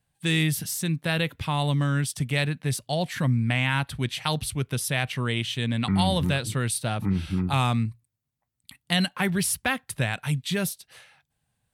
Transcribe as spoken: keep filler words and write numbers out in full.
these synthetic polymers to get it this ultra matte, which helps with the saturation and mm-hmm. all of that sort of stuff. Mm-hmm. Um, and I respect that. I just,